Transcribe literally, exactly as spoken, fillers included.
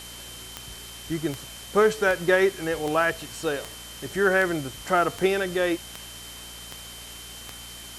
You can push that gate and it will latch itself. If you're having to try to pin a gate,